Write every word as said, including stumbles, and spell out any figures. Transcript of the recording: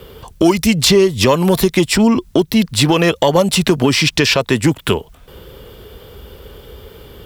ঐতিহ্যে জন্ম থেকে চুল অতীত জীবনের অবাঞ্ছিত বৈশিষ্ট্যের সাথে যুক্ত।